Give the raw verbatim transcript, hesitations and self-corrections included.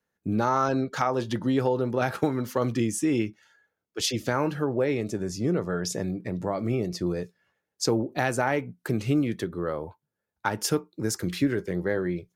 non-college degree holding Black woman from D C, but she found her way into this universe and, and brought me into it. So as I continued to grow, I took this computer thing very